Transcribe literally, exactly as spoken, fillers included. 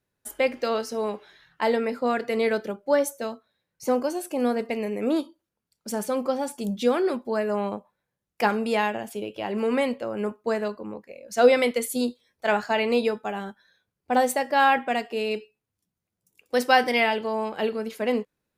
aspectos o a lo mejor tener otro puesto, son cosas que no dependen de mí. O sea, son cosas que yo no puedo cambiar así de que al momento, no puedo como que, o sea, obviamente sí trabajar en ello para, para destacar, para que pues pueda tener algo, algo diferente.